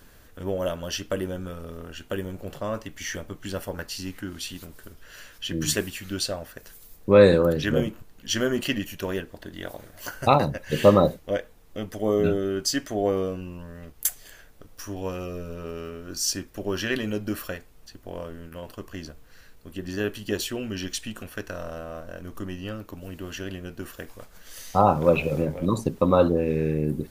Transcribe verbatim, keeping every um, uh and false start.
Mais bon voilà, moi j'ai pas les mêmes, euh, j'ai pas les mêmes contraintes et puis je suis un peu plus informatisé qu'eux aussi, donc euh, j'ai mmh. plus l'habitude de ça en fait. Ouais, ouais. J'ai ouais. même, j'ai même écrit des tutoriels pour te dire. Ah, c'est pas mal. Ouais. Pour, euh, mmh. tu sais, pour, euh, pour, euh, c'est pour gérer les notes de frais. C'est pour une entreprise. Donc il y a des applications, mais j'explique en fait à, à nos comédiens comment ils doivent gérer les notes de frais, quoi. Ah ouais, je vois bien. Voilà. Non, c'est pas mal euh, de